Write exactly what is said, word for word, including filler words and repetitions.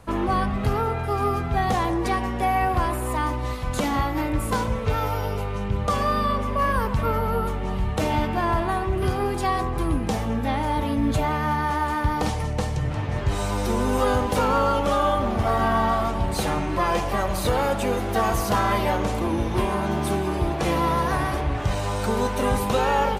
Sejuta sayangku untuknya, ku terus ber